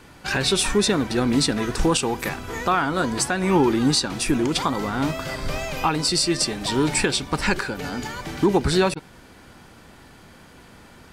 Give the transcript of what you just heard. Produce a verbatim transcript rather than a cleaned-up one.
还是出现了比较明显的一个脱手感。当然了，你三零五零想去流畅的玩二零七七，简直确实不太可能。如果不是要求